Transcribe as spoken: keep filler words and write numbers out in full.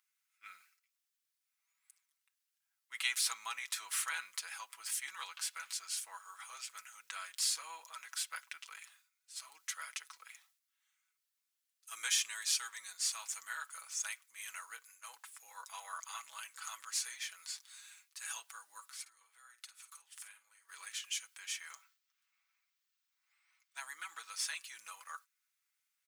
Hmm. We gave some money to a friend to help with funeral expenses for her husband who died so unexpectedly, so tragically. A missionary serving in South America thanked me in a written note for our online conversations to help her work through a very difficult family relationship issue. Now remember, the thank you note are